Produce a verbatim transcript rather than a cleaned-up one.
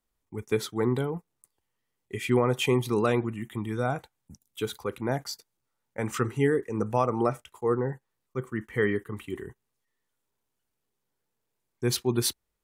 with this window. If you want to change the language, you can do that. Just click Next. And from here, in the bottom left corner, click Repair Your Computer. This will display